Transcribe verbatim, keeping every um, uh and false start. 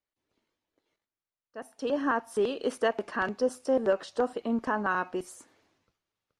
Das T H C ist der bekannteste Wirkstoff in Cannabis.